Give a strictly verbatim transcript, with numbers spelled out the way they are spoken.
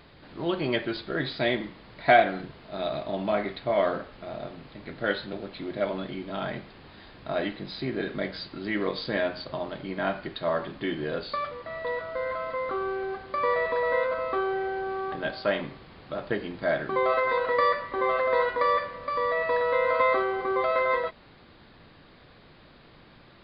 looking at this very same pattern uh, on my guitar um, in comparison to what you would have on the E ninth, uh, you can see that it makes zero sense on the E ninth guitar to do this in that same uh, picking pattern.